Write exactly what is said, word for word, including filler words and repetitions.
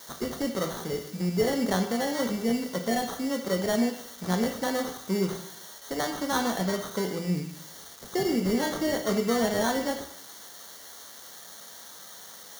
I si prošli výběrem grantového řízení operačního programu Zaměstnanost plus, financováno Evropskou unií, který vyhlašuje odbor realizace